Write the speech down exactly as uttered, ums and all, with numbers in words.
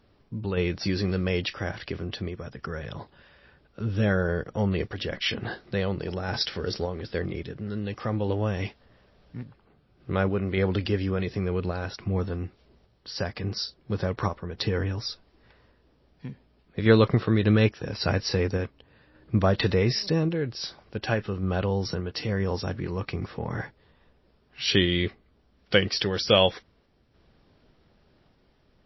blades using the magecraft given to me by the Grail. They're only a projection. They only last for as long as they're needed, and then they crumble away. Mm. I wouldn't be able to give you anything that would last more than seconds without proper materials. Mm. If you're looking for me to make this, I'd say that by today's standards, the type of metals and materials I'd be looking for. She thinks to herself,